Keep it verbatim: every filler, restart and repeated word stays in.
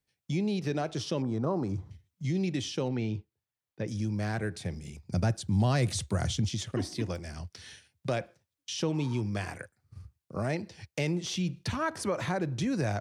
You need to not just show me you know me, you need to show me that you matter to me. Now that's my expression. She's going to steal it now, but show me you matter, right? And she talks about how to do that